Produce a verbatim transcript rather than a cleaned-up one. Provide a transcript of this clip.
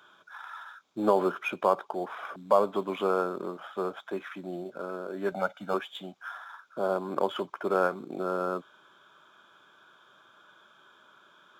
nowych przypadków, bardzo duże w, w tej chwili jednak ilości osób, które